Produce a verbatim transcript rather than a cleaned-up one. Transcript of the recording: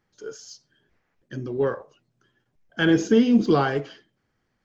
in the world. And it seems like